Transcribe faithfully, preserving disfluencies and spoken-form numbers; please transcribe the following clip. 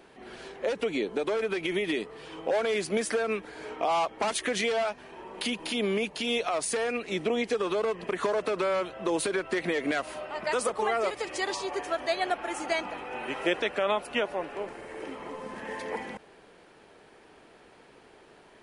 Ето ги, да дойде да ги види. Он е измислен а, пачкаджия, Кики, Мики, Асен и другите да дойдат при хората да, да усетят техния гняв. А как да ще коментирате вчерашните твърдения на президента? Викайте канадския фантом.